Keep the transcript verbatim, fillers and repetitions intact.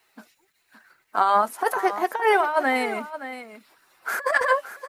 아 살짝 헷 헷갈릴 만하네.